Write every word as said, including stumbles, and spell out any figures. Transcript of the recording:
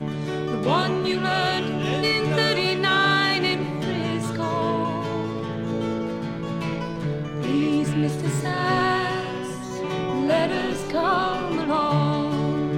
the one you learned in thirty-nine in Frisco. Please, Mister Sax, let us come along.